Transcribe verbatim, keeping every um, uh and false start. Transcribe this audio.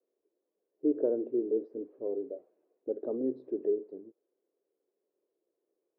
He currently lives in Florida but commutes to Dayton.